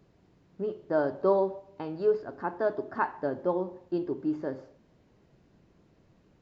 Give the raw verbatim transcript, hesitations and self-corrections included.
knead the dough and use a cutter to cut the dough into pieces